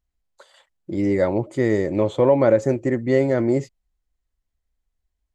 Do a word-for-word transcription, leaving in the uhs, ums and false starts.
Y digamos que no solo me hará sentir bien a mí,